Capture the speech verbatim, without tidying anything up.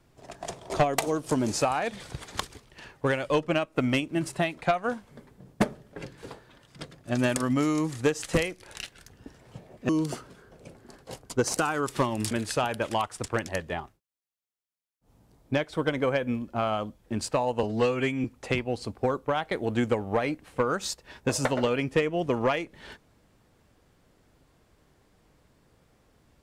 cardboard from inside. We're going to open up the maintenance tank cover and then remove this tape and move the styrofoam inside that locks the print head down. Next, we're going to go ahead and uh, install the loading table support bracket. We'll do the right first. This is the loading table. The right